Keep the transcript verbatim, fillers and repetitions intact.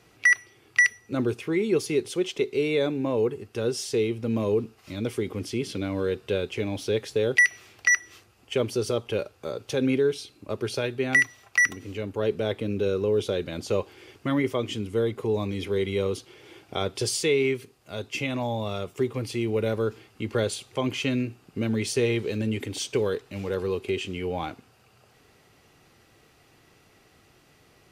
Number three, you'll see it switch to A M mode. It does save the mode and the frequency, so now we're at uh, channel six there. Jumps us up to uh, ten meters, upper sideband. And we can jump right back into lower sideband. So memory functions very cool on these radios. Uh, to save a channel, uh, frequency, whatever, you press function, memory save, and then you can store it in whatever location you want.